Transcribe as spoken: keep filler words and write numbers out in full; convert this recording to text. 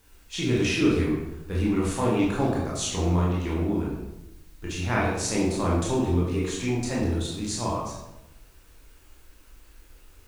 She had assured him that he would have finally conquered that strong-minded young woman, but she had at the same time told him of the extreme tenderness of his heart.